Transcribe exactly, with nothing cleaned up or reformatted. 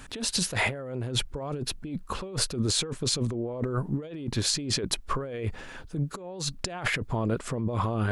Just as the heron has brought its beak close to the surface of the water, ready to seize its prey, the gulls dash upon it from behind.